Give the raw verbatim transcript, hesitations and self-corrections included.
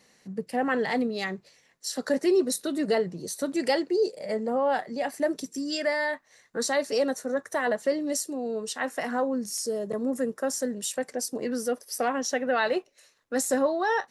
بالكلام عن الانمي يعني. بس فكرتني باستوديو جلبي. استوديو جلبي اللي هو ليه افلام كتيره، مش عارف ايه. انا اتفرجت على فيلم اسمه مش عارفه هاولز ذا موفينج كاسل، مش فاكره اسمه ايه بالظبط بصراحه، مش هكدب عليك. بس هو